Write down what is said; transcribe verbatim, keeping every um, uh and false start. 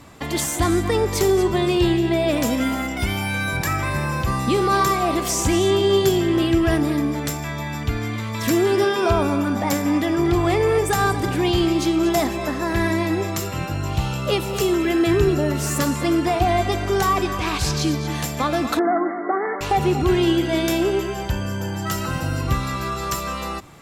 There's something to believe in. You might have seen me running through the long abandoned ruins of the dreams you left behind. If you remember something there that glided past you, followed close by heavy breathing.